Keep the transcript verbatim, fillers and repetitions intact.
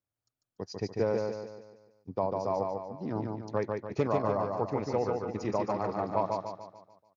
Let's take this. With all this all, you know, right, right. The King Rock, four twenty silver, you can see it's all done nine bucks.